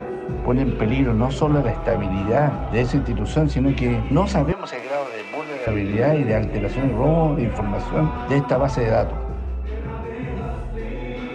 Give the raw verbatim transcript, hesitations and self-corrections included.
pone en peligro no solo la estabilidad de esa institución, sino que no sabemos el grado de vulnerabilidad y de alteración y robo de información de esta base de datos.